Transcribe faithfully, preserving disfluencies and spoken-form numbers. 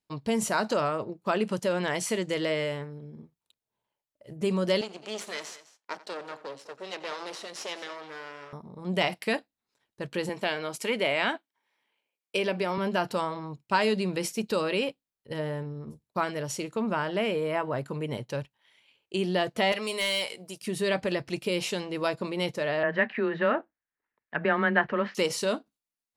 Ho pensato a u quali potevano essere delle mhmm, dei modelli di business attorno a questo. Quindi abbiamo messo insieme un un deck per presentare la nostra idea e l'abbiamo mandato a un paio di investitori, ehm, qua nella Silicon Valley e a Y Combinator. Il termine di chiusura per le application di Y Combinator era già chiuso, abbiamo mandato lo stesso